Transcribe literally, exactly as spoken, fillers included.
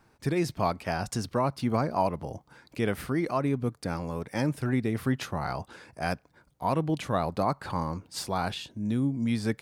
Today's podcast is brought to you by Audible. Get a free audiobook download and thirty-day free trial at audibletrial.com slash new music